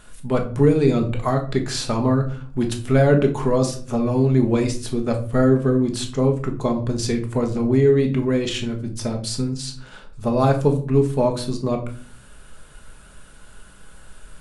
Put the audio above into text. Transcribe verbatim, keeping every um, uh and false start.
but brilliant Arctic summer which flared across the lonely wastes with a fervor which strove to compensate for the weary duration of its absence. The life of Blue Fox was not